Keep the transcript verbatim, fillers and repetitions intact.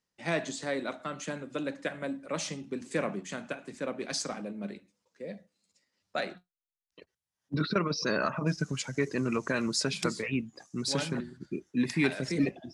هاجس هاي الارقام مشان تظلك تعمل رشنج بالثيرابي مشان تعطي ثيرابي اسرع للمريض. اوكي طيب دكتور، بس حضرتك مش حكيت انه لو كان المستشفى بعيد المستشفى اللي فيه الفاسيلتيز